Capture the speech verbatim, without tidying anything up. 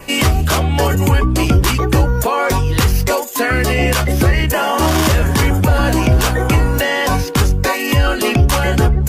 Come on with me, we go party. Let's go turn it upside down. Everybody looking at us, cause they only wanna